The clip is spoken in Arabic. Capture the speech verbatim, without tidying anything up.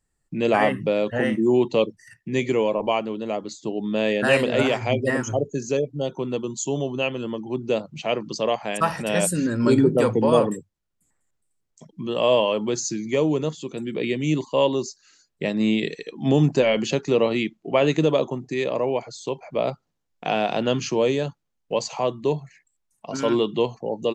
نلعب ايوه آه، ايوه كمبيوتر، نجري ورا بعض ونلعب استغماية، نعمل ايوه اي حاجة. انا مش جامد. عارف ازاي احنا كنا بنصوم وبنعمل المجهود ده، مش عارف بصراحة يعني صح، احنا تحس ان ايه اللي المجهود كان في جبار. دماغنا. اه بس الجو نفسه كان بيبقى جميل خالص، يعني ممتع بشكل رهيب. وبعد كده بقى كنت ايه اروح الصبح بقى، آه، انام شوية واصحى الظهر، اصلي امم. الظهر وافضل